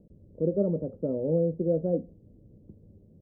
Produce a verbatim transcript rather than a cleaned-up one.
これからもたくさん応援してください。